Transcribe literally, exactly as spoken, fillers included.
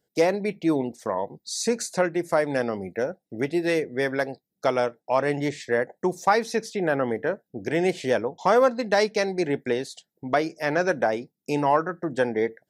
can be tuned from six thirty-five nanometer, which is a wavelength color orangish red, to five sixty nanometer greenish yellow. However, the dye can be replaced by another dye in order to generate